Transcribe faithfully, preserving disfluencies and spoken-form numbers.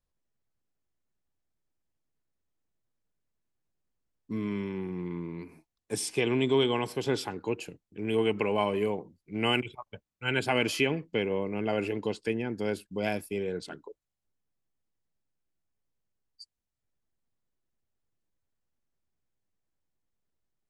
Mm, es que el único que conozco es el sancocho, el único que he probado yo. No en esa, no en esa versión, pero no en la versión costeña, entonces voy a decir el sancocho.